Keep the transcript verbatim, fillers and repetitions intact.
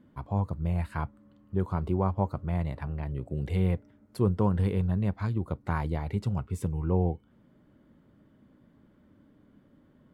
พ่อกับแม่ครับด้วยความที่ว่าพ่อกับแม่เนี่ยทำงานอยู่กรุงเทพส่วนตัวของเธอเองนั้นเนี่ยพักอยู่กับตายายที่จังหวัดพิษณุโลก